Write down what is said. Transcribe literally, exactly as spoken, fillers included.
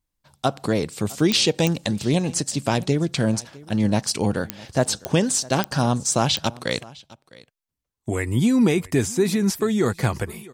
Upgrade for free shipping and three sixty-five day returns on your next order. That's quince.com slash upgrade. When you make decisions for your company,